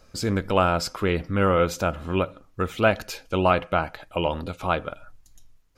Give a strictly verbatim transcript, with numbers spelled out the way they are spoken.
In the glass create mirrors that re- reflect the light back along the fiber.